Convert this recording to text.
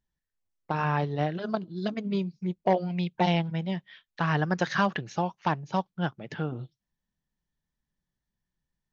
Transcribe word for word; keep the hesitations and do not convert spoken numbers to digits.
ตายแล้วแล้วมันแล้วมันมีมีปงมีแปรงไหมเนี่ยตายแล้วมันจะเข้าถึงซอกฟันซอกเหงือกไหมเธอ